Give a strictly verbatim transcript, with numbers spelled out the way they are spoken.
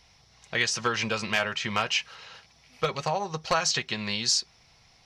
I guess the version doesn't matter too much. But with all of the plastic in these,